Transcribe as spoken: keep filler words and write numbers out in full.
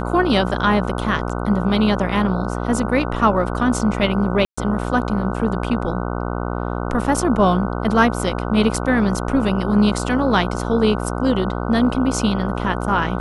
cornea of the eye of the cat, and of many other animals, has a great power of concentrating the rays and reflecting them through the pupil. Professor Bohn, at Leipzig, made experiments proving that when the external light is wholly excluded, none can be seen in the cat's eye.